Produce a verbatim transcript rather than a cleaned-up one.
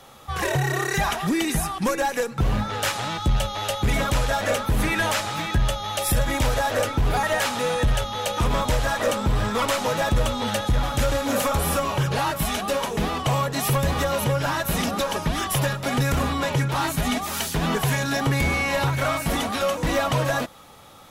Weezy, mother them. Me a mother them. Feel up. Say me mother them. I them dead. I'm a mother them. I'm a mother them. Don't let me fast so. Lati do. All these fine girls go Lati do. Step in the room, make you pass it. You feeling me across the globe. Me a mother.